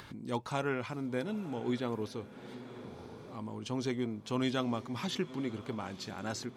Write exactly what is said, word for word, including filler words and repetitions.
역할을 하는 데는 뭐 의장으로서 아마 우리 정세균 전 의장만큼 하실 분이 그렇게 많지 않았을